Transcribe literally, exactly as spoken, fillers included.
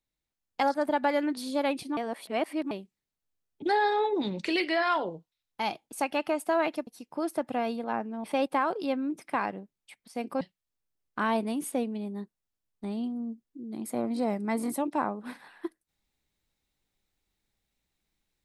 Ela tá trabalhando de gerente no ela eu afirmei. Não, que legal. É, só que a questão é que, que custa pra ir lá no buffet e tal, e é muito caro. Tipo, sem... co- Ai, nem sei, menina. Nem, nem sei onde é, mas em São Paulo.